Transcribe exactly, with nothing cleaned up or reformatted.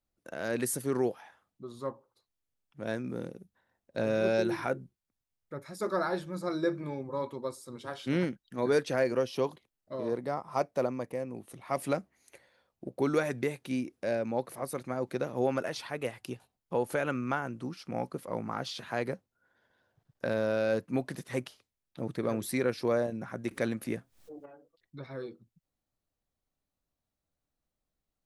آه لسه في الروح. بالظبط. فاهم. آه برضه لحد. كانت تحسه كان عايش مثلا لابنه ومراته بس مش عايش لحد. امم هو بيقولش حاجه، يروح الشغل اه. ويرجع. حتى لما كانوا في الحفله وكل واحد بيحكي آه مواقف حصلت معاه وكده، هو ما لقاش حاجه يحكيها. هو فعلا ما عندوش مواقف او معاش حاجه آه ممكن تتحكي او تبقى مثيره شويه ان حد يتكلم فيها. ده حقيقي.